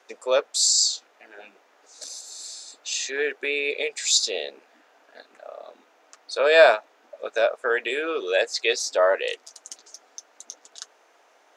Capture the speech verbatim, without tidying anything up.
the clips, and should be interesting. And um, so yeah, without further ado, let's get started.